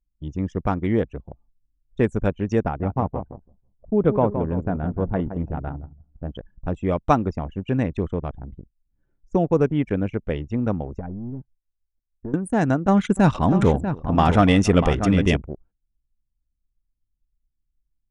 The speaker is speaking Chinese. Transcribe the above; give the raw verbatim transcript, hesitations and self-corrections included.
已经是半个月之后。这次他直接打电话过来，哭着告诉任赛南说他已经下单了，但是他需要半个小时之内就收到产品。送货的地址呢是北京的某家医院。任赛南当时在杭州，他马上联系了北京的店铺。